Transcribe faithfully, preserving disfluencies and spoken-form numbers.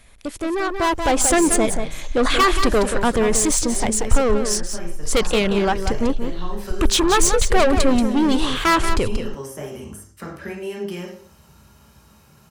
If they're not back by sunset, you'll have to go for other assistance, I suppose, said Anne reluctantly. But you mustn't go until you really have to. From Premium Gift.